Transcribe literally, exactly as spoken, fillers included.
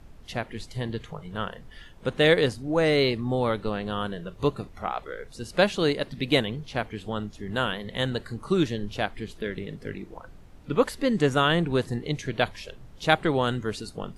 chapters ten to twenty-nine. But there is way more going on in the book of Proverbs, especially at the beginning, chapters one through nine, and the conclusion, chapters thirty and thirty-one. The book's been designed with an introduction, chapter one, verses one